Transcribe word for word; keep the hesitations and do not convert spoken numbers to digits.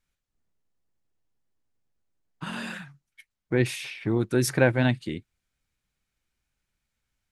Fechou, tô escrevendo aqui.